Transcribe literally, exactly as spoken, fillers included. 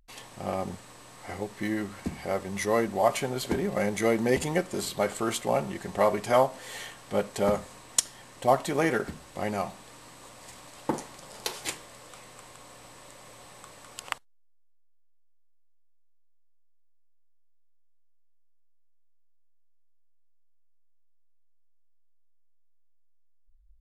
Um, I hope you have enjoyed watching this video. I enjoyed making it. This is my first one, you can probably tell. But uh, talk to you later. Bye now.